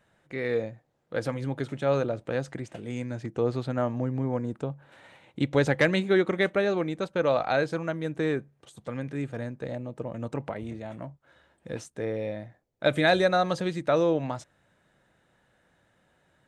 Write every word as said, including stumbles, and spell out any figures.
Que eso mismo que he escuchado de las playas cristalinas y todo eso suena muy, muy bonito. Y pues acá en México yo creo que hay playas bonitas, pero ha de ser un ambiente pues totalmente diferente en otro, en otro país ya, ¿no? Este, al final del día nada más he visitado más